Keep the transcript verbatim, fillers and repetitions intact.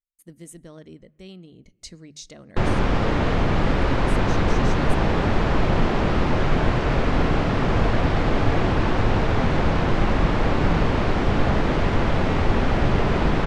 the visibility that they need to reach donors.